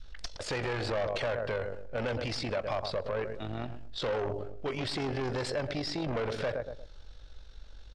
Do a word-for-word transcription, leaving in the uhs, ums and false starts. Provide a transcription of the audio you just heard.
say there's a character, an N P C that pops up, right? Mm-hmm. So what you see through this N P C might affect